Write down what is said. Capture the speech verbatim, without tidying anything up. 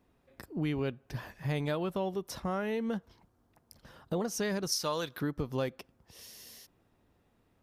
we would hang out with all the time. I want to say I had a solid group of like